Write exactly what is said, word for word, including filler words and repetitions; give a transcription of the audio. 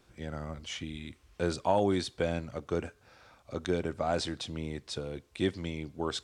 you know, and she has always been a good, a good advisor to me to give me worst